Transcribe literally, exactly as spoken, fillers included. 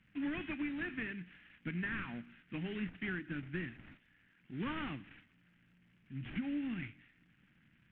world that we live in. But now, the Holy Spirit does this. Love, and joy,